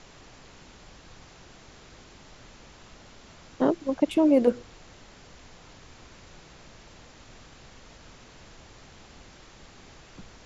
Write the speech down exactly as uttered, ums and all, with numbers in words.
Ah, nunca tinha ouvido.